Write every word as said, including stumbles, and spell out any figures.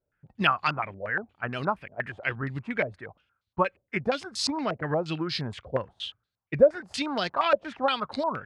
Now, I'm not a lawyer. I know nothing. I just I read what you guys do. But it doesn't seem like a resolution is close. It doesn't seem like, oh, it's just around the corner.